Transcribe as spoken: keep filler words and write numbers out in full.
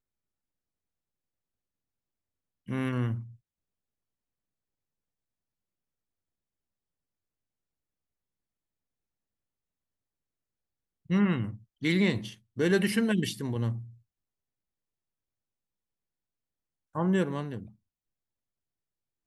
Hmm. Hmm. İlginç. Böyle düşünmemiştim bunu. Anlıyorum, anlıyorum.